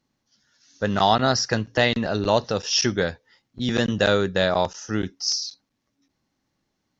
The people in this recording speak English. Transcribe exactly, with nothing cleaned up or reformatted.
Bananas contain a lot of sugar, even though they are fruits.